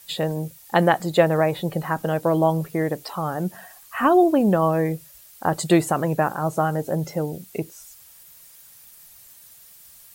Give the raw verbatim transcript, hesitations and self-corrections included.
and that degeneration can happen over a long period of time, how will we know uh, to do something about Alzheimer's until it's